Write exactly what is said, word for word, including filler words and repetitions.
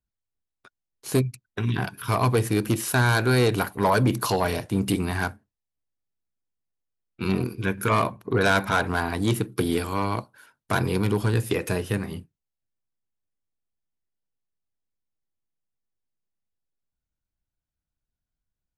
ซึ่งอันเนี่ยเขาเอาไปซื้อพิซซ่าด้วยหลักร้อยบิตคอยน์อ่ะจริงๆนะครับอืมแล้วก็เวลาผ่านมายี่สิบปีเขาป่านนี้ไม่รู้เขาจะเสียใจแค่ไหน